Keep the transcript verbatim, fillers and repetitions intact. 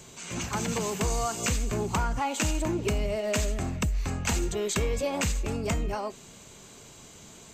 韩伯伯，晴空花开水中月，弹指世间云烟飘。